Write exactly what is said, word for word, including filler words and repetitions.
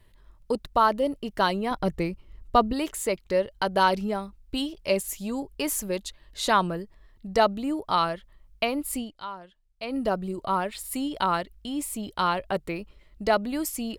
ਉਤਪਾਦਨ ਇਕਾਈਆਂ ਅਤੇ ਪਬਲਿਕ ਸੈਕਟਰ ਅਦਾਰਿਆਂ ਪੀ ਐੱਸ ਯੂ ਇਸ ਵਿੱਚ ਸ਼ਾਮਲ W R, N C R, N W R, C R E C R ਅਤੇ ਡਬਲਿਊ ਸੀ